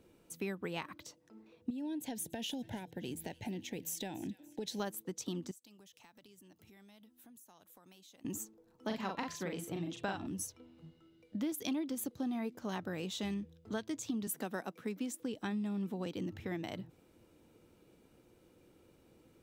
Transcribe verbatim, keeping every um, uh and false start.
sphere react. Muons have special properties that penetrate stone, which lets the team distinguish cavities in the pyramid from solid formations, like how X-rays image bones. This interdisciplinary collaboration let the team discover a previously unknown void in the pyramid.